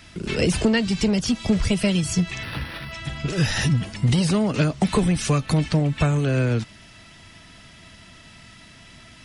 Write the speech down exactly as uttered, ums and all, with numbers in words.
Est-ce qu'on a des thématiques qu'on préfère ici ? euh, Disons, euh, encore une fois, quand on parle... Euh,